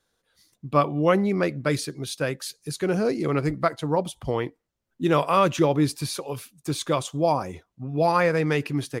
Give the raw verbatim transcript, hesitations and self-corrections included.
But when you make basic mistakes, it's going to hurt you. And I think back to Rob's point, you know, our job is to sort of discuss why. Why are they making mistakes?